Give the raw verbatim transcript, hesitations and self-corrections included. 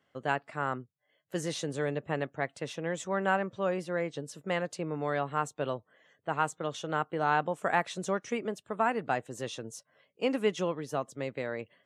dot com. Physicians are independent practitioners who are not employees or agents of Manatee Memorial Hospital. The hospital shall not be liable for actions or treatments provided by physicians. Individual results may vary.